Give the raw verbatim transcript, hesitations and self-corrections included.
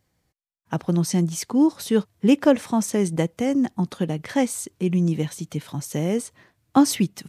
a prononcé un discours sur l'école française d'Athènes entre la Grèce et l'université française. Ensuite,